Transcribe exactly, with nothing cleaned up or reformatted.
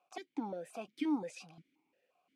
ちょっと説教をしに